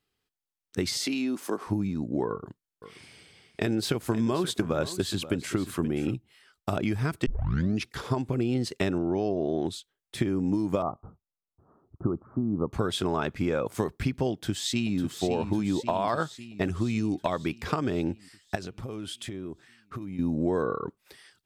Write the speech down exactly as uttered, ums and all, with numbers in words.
They see you for who you were. And so for and most so for of us, most this has been true for me. True. Uh, you have to change companies and roles to move up, to achieve a personal I P O, for people to see you to for see, who you see, are see, and who you are becoming as opposed to who you were.